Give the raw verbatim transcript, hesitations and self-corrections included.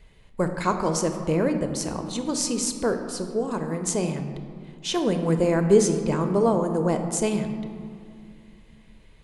Where cockles have buried themselves, you will see spurts of water and sand, showing where they are busy down below in the wet sand.